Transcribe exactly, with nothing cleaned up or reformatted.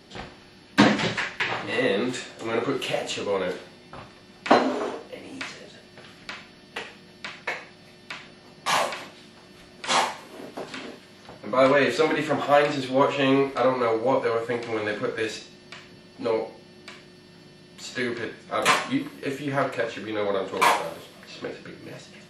And I'm going to put ketchup on it. And eat it. And by the way, if somebody from Heinz is watching, I don't know what they were thinking when they put this. No. Stupid. I don't, you, if you have ketchup, you know what I'm talking about. It just makes a big mess.